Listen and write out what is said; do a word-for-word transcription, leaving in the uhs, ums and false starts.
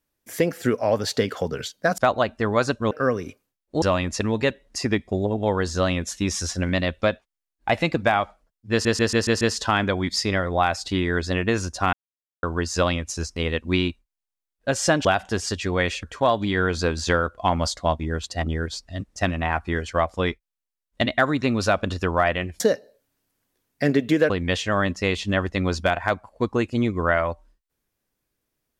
think through all the stakeholders. That's felt like there wasn't real early resilience, and we'll get to the global resilience thesis in a minute. But I think about this, this, this, this, this time that we've seen over the last two years, and it is a time where resilience is needed. We essentially left a situation, twelve years of Z I R P, almost twelve years, ten years, and ten and a half years roughly. And everything was up and to the right. And that's it. And to do that, mission orientation, everything was about how quickly can you grow,